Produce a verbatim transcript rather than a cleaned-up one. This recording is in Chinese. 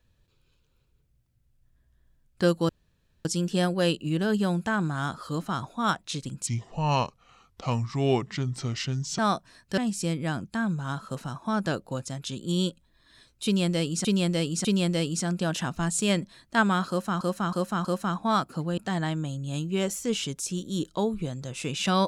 德国今天为娱乐用大麻合法化制定计划，倘若政策生效，德率先让大麻合法化的国家之一。去年的一项去年的一项去年的一项调查发现，大麻合法合法合法合法化可为带来每年约四十七亿欧元的税收。